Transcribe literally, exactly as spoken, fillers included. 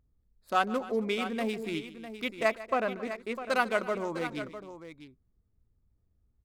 ਸਾਨੂੰ ਉਮੀਦ ਨਹੀਂ ਸੀ ਕਿ ਟੈਕਸ ਭਰਨ ਵਿੱਚ ਇਸ ਤਰ੍ਹਾਂ ਗੜਬੜ ਹੋਵੇਗੀ।